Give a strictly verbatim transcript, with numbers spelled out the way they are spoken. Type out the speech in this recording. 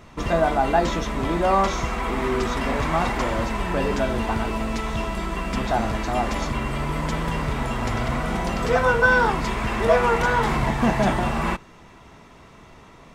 Ustedes darle al like, suscribiros y si queréis más, pues pedirlo en el canal. Muchas gracias, chavales. ¡Queremos más! ¡Queremos más!